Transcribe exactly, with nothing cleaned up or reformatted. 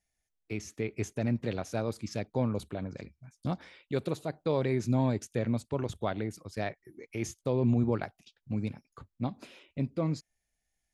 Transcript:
este, están entrelazados quizá con los planes de alguien más, ¿no? Y otros factores, ¿no? Externos por los cuales, o sea, es todo muy volátil, muy dinámico, ¿no? Entonces,